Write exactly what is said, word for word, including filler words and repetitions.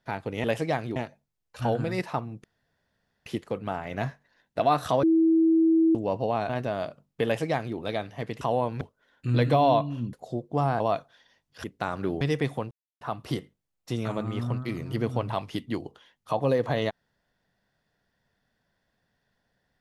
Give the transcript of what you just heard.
ผ่านคนนี้อะไรสักอย่างอยู่เนี่ยเขาไม่ได้ทำผิดกฎหมายนะแต่ว่าเขาตัวเพราะว่าน่าจะเป็นอะไรสักอย่างอยู่แล้วกันให้ไปเขาแล้วก็คุกว่าว่าติดตามดูไม่ได้เป็นคนทำผิดจริงๆมันมีคนอื่นที่เป็นคนทำผิดอยู่เขาก็เลยพยายาม